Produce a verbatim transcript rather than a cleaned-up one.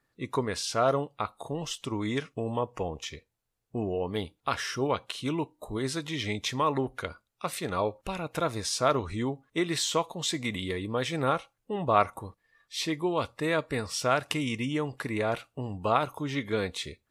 e começaram a construir uma ponte. O homem achou aquilo coisa de gente maluca. Afinal, para atravessar o rio, ele só conseguiria imaginar um barco. Chegou até a pensar que iriam criar um barco gigante,